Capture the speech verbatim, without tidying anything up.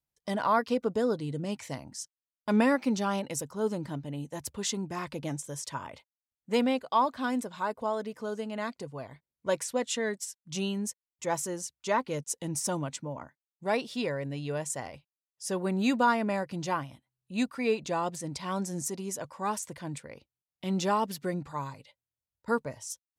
and our capability to make things. American Giant is a clothing company that's pushing back against this tide. They make all kinds of high-quality clothing and activewear, like sweatshirts, jeans, dresses, jackets, and so much more, right here in the U S A. So when you buy American Giant, you create jobs in towns and cities across the country. And jobs bring pride, purpose,